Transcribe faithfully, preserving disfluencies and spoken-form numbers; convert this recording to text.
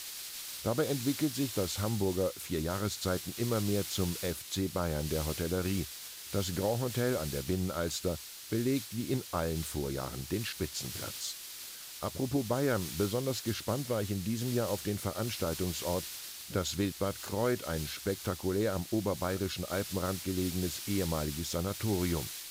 Dabei entwickelt sich das Hamburger Vier Jahreszeiten immer mehr zum F C Bayern der Hotellerie. Das Grand Hotel an der Binnenalster belegt wie in allen Vorjahren den Spitzenplatz. Apropos Bayern, besonders gespannt war ich in diesem Jahr auf den Veranstaltungsort, das Wildbad Kreuth, ein spektakulär am oberbayerischen Alpenrand gelegenes ehemaliges Sanatorium.